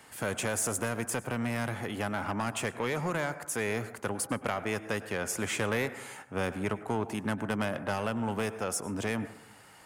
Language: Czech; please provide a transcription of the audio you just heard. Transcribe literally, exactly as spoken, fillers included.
V ČSSD vicepremiér Jan Hamáček. O jeho reakci, kterou jsme právě teď slyšeli, ve výroku týdne budeme dále mluvit s Ondřejem